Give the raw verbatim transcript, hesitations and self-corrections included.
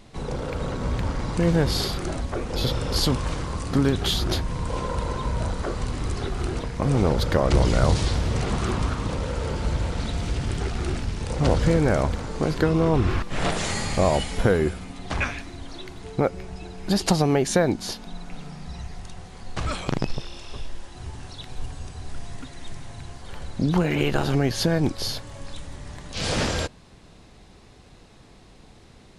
Look at this. Just so glitched. I don't know what's going on now. Oh, up here now. What's going on? Oh, poo. Look, this doesn't make sense. Really doesn't make sense.